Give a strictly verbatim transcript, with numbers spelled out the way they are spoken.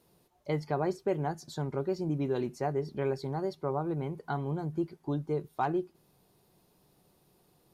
Els cavalls bernats són roques individualitzades relacionades probablement amb un antic culte fàl·lic.